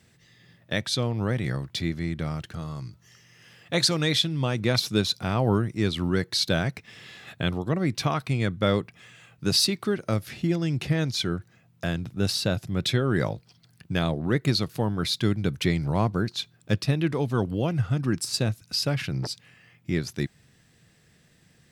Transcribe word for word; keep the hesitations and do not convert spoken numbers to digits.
X Zone Radio T V dot com. Exonation, my guest this hour is Rick Stack, and we're going to be talking about the secret of healing cancer and the Seth material. Now, Rick is a former student of Jane Roberts, attended over one hundred Seth sessions. He is the